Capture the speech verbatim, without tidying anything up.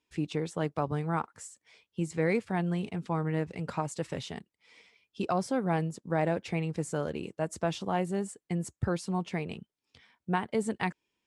features like bubbling rocks. He's very friendly, informative, and cost efficient. He also runs Rideout Training Facility that specializes in personal training. Matt is an expert